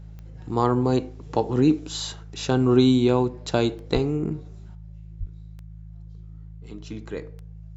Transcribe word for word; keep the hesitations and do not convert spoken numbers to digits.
Marmite Pork Ribs Shan Rui Yao Cai Tang and Chilli Crab